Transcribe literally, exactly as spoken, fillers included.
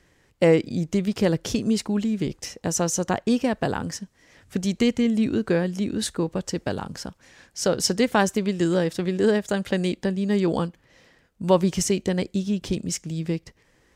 øh, i det, vi kalder kemisk uligevægt. Altså, så der ikke er balance. Fordi det er det, livet gør. Livet skubber til balancer. Så, så det er faktisk det, vi leder efter. Vi leder efter en planet, der ligner Jorden, hvor vi kan se, at den er ikke i kemisk ligevægt.